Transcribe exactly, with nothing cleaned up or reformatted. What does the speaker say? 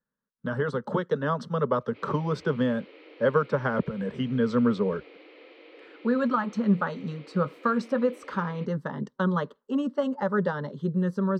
Now here's a quick announcement about the coolest event ever to happen at Hedonism Resort. We would like to invite you to a first-of-its-kind event unlike anything ever done at Hedonism Resort.